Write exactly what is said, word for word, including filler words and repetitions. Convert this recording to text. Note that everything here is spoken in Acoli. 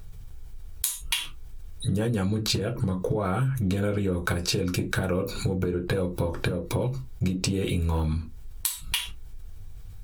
nyanya mucek makwar gin aryo kacel ki karot mubedo te opok te opok gitye i ngom.